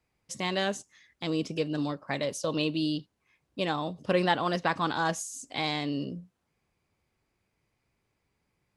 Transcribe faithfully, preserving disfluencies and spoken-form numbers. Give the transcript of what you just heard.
understand us, and we need to give them more credit. So maybe, you know, putting that onus back on us and